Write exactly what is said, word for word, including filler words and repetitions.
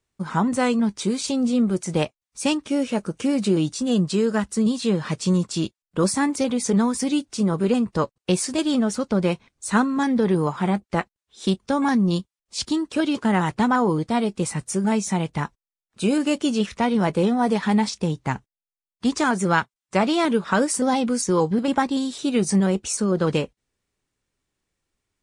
犯罪の中心人物で、せんきゅうひゃくきゅうじゅういちねんじゅうがつにじゅうはちにち、ロサンゼルスノースリッジのブレント・エスデリーの外でさんまんドルを払ったヒットマンに至近距離から頭を撃たれて殺害された。銃撃時二人は電話で話していた。リチャーズはザ・リアル・ハウスワイブス・オブ・ビバリー・ヒルズのエピソードで